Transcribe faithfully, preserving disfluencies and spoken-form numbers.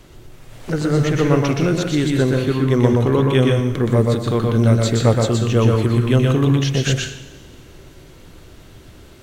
Nazywam się Roman Czuczynecki, jestem chirurgiem onkologiem, prowadzę koordynację pracy oddziału chirurgii onkologicznej